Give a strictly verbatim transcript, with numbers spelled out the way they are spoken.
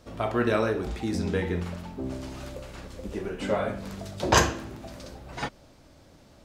Pappardelle with peas and bacon. Give it a try.